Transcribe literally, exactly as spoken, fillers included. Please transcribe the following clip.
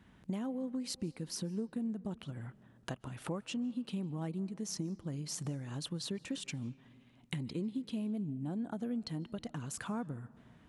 Now will we speak of Sir Lucan the butler, that by fortune he came riding to the same place thereas was Sir Tristram, and in he came in none other intent but to ask harbour.